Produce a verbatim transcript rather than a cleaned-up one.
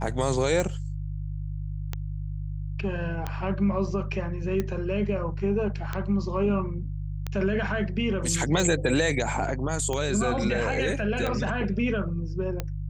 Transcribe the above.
حجمها صغير. كحجم قصدك يعني زي تلاجة أو كده كحجم صغير؟ تلاجة حاجة كبيرة مش بالنسبة حجمها زي لك. التلاجة، حجمها صغير زي أنا ال قصدي حاجة ايه التلاجة، قصدي يعني. حاجة كبيرة بالنسبة لك.